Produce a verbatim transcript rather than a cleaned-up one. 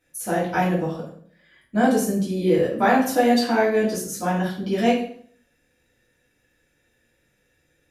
Zeit eine Woche. Ne, das sind die Weihnachtsfeiertage, das ist Weihnachten direkt.